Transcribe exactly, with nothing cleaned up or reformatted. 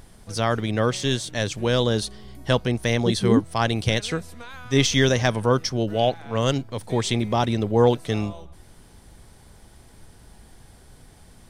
desire to be nurses, as well as helping families mm-hmm. who are fighting cancer. This year they have a virtual walk run. Of course, anybody in the world can